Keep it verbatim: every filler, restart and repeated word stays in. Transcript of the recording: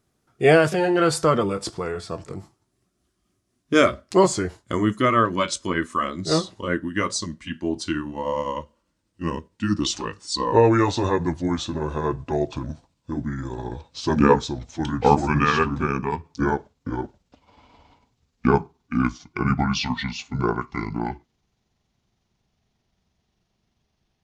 Yeah, I think I'm going to start a Let's Play or something. Yeah. We'll see. And we've got our Let's Play friends. Yeah. Like, we got some people to, uh, you know, do this with, so... Well, we also have the voice in our head, Dalton. He'll be, uh, sending yep. some footage. Our Fanatic Panda. Yep, yep. Yep, if anybody searches Fanatic Panda...